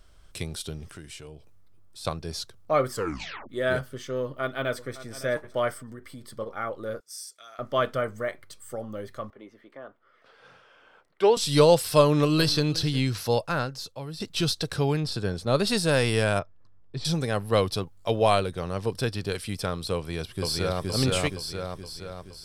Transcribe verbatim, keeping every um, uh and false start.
Kingston, Crucial, SanDisk. I would say, yeah, yeah, for sure. And and as Christian said, buy from reputable outlets and buy direct from those companies if you can. Does your phone listen to you for ads, or is it just a coincidence? Now, this is a uh, this is something I wrote a, a while ago, and I've updated it a few times over the years because uh, I'm intrigued.